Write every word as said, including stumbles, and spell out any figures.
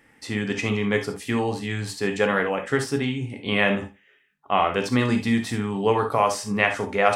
to the changing mix of fuels used to generate electricity, and uh, that's mainly due to lower cost natural gas